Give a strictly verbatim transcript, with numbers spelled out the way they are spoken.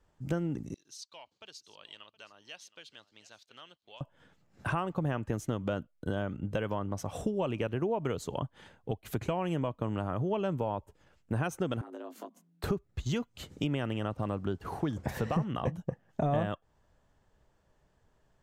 Den skapades då genom att denna Jesper, som jag inte minns efternamnet på, han kom hem till en snubbe eh, där det var en massa hål i garderober och så. Och förklaringen bakom den här hålen var att den här snubben hade då fått tuppjuck i meningen att han hade blivit skitförbannad. Ja. Eh,